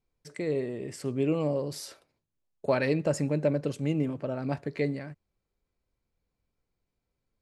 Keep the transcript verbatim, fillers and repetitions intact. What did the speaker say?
Es que subir unos cuarenta, cincuenta metros mínimo para la más pequeña.